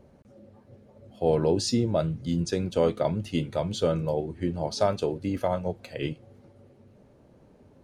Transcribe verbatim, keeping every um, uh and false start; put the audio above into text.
何老師問現正在錦田錦上路勸學生早啲返屋企